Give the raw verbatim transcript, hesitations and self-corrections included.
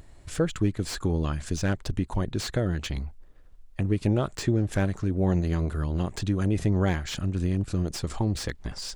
The first week of school life is apt to be quite discouraging, and we cannot too emphatically warn the young girl not to do anything rash under the influence of homesickness.